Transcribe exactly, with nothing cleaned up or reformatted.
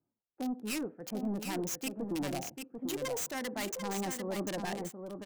Thank you for taking the time to speak with me today. Could you get us started by telling us a little bit about yourself?